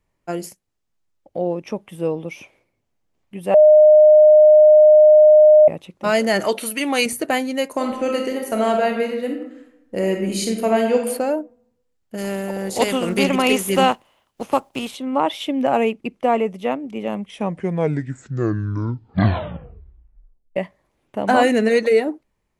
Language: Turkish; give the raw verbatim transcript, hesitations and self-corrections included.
Paris. O çok güzel olur. Güzel gerçekten. Aynen otuz bir Mayıs'ta ben yine kontrol ederim sana haber veririm. Ee, bir işin falan yoksa ee, şey yapalım otuz bir birlikte Mayıs'ta gidelim. ufak bir işim var. Şimdi arayıp iptal edeceğim. Diyeceğim ki Şampiyonlar Ligi finali. Tamam. Aynen öyle ya.